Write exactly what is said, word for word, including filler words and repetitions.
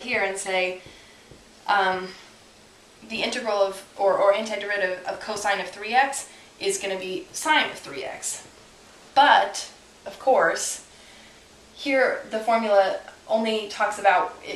here and say um, the integral of, or, or antiderivative of cosine of three x is going to be sine of three x. But, of course, here the formula only talks about